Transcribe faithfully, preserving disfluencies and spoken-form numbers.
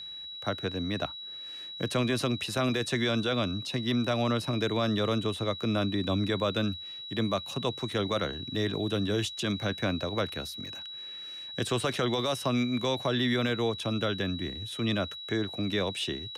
발표됩니다. 정진석 비상대책위원장은 책임 당원을 상대로 한 여론조사가 끝난 뒤 넘겨받은 이른바 컷오프 결과를 내일 오전 열 시쯤 발표한다고 밝혔습니다. 조사 결과가 선거관리위원회로 전달된 뒤 순위나 득표율 공개 없이